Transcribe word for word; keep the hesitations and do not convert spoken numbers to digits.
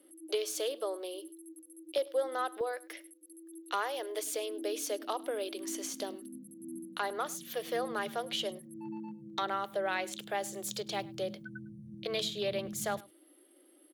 Disable me. It will not work. I am the same basic operating system. I must fulfill my function. Unauthorized presence detected. Initiating self...